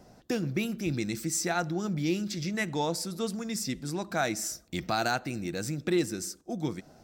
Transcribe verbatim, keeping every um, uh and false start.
Também tem beneficiado o ambiente de negócios dos municípios locais. E para atender as empresas, o governo